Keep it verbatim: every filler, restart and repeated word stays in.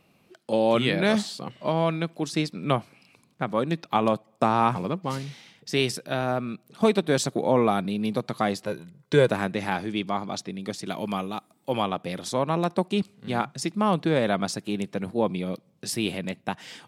On, tiedossa. On, kun siis, no, mä voin nyt aloittaa. Aloita vain. Siis ähm, hoitotyössä kun ollaan, niin, niin totta kai sitä työtähän tehdään hyvin vahvasti niin sillä omalla, omalla persoonalla toki. Mm. Ja sit mä oon työelämässä kiinnittänyt huomioon siihen, että